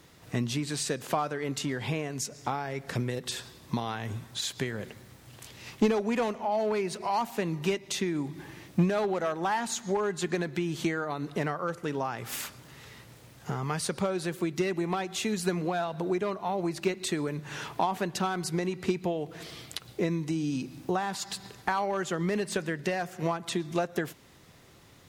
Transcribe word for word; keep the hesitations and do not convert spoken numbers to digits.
And Jesus said, Father, into your hands I commit my spirit. You know, we don't always often get to know what our last words are going to be here on in our earthly life. Um, I suppose if we did, we might choose them well, but we don't always get to. And oftentimes many people in the last hours or minutes of their death want to let their